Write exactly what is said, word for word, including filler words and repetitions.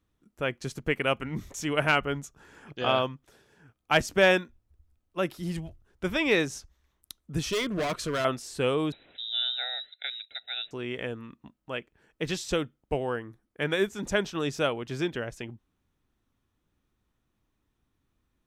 like just to pick it up and see what happens. Yeah. Um, I spent like he's the thing is, the Shade walks around so and like it's just so boring, and it's intentionally so, which is interesting.